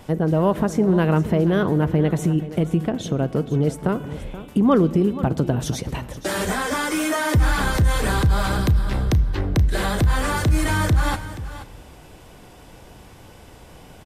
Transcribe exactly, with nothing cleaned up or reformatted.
Tant de bo facin una gran feina, una feina que sigui ètica, sobretot honesta, i molt útil per tota la societat.